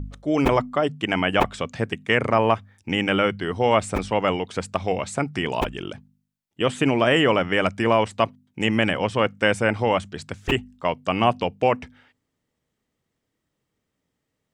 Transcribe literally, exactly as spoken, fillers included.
kuunnella kaikki nämä jaksot heti kerralla, niin ne löytyy H S N-sovelluksesta H S N-tilaajille. Jos sinulla ei ole vielä tilausta, niin mene osoitteeseen h s piste f i kautta natopod